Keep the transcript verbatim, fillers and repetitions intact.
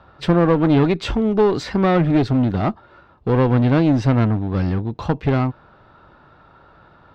전오라버니 여기 청도 새마을 휴게소입니다. 오라버니랑 인사 나누고 가려고 커피랑